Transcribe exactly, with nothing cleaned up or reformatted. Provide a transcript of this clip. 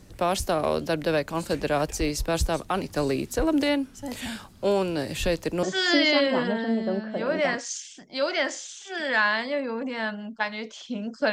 Pārstāv Darbdevēja konfederācijas pārstāv Anita Līce, labdien. Un šeit ir...有点有点有点释然，又有点感觉挺可